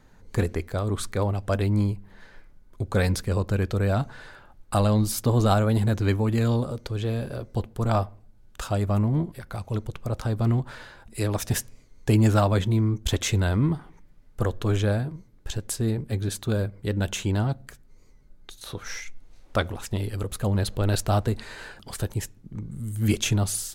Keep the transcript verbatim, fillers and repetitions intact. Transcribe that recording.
kritika ruského napadení ukrajinského teritoria, ale on z toho zároveň hned vyvodil to, že podpora Tchaj-wanu, jakákoliv podpora Tchaj-wanu, je vlastně stejně závažným přečinem, protože přeci existuje jedna Čína, což tak vlastně i Evropská unie, Spojené státy, ostatní většina